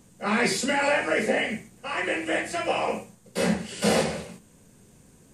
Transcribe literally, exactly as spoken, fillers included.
I smell everything! I'm invincible!